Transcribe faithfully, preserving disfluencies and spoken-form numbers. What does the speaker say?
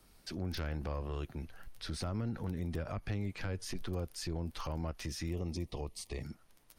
unscheinbar wirken. Zusammen und in der Abhängigkeitssituation traumatisieren sie trotzdem.